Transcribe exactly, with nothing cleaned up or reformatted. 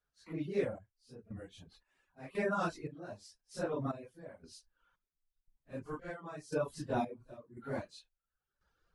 "See here," said the merchant, "I cannot, in less, settle my affairs, and prepare myself to die without regret."